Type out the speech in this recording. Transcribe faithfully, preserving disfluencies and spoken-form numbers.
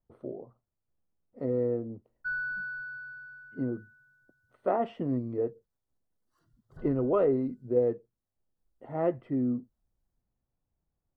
before. And, you know, fashioning it in a way that had to